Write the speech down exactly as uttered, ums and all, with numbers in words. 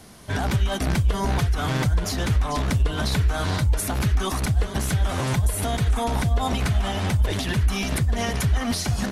نباید می اومدم من چرا آهلا شدم صف دختر به سر آستان قوقا میکنه فکر دیدنت امشب